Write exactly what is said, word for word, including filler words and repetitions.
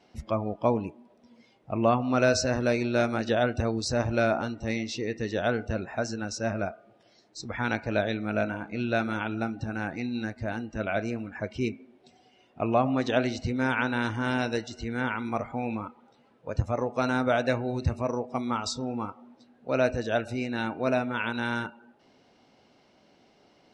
يفقهوا قولي. اللهم لا سهل إلا ما جعلته سهلا أنت إن شئت جعلت الحزن سهلا سبحانك لا علم لنا إلا ما علمتنا إنك أنت العليم الحكيم. اللهم اجعل اجتماعنا هذا اجتماعا مرحوما وتفرقنا بعده تفرقا معصوما ولا تجعل فينا ولا معنا